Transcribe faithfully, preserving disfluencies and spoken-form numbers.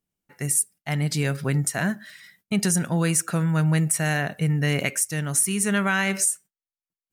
this energy of winter. It doesn't always come when winter in the external season arrives.